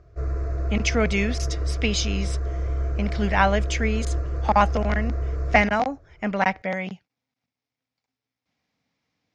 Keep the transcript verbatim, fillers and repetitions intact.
Introduced species include olive trees, hawthorn, fennel, and blackberry.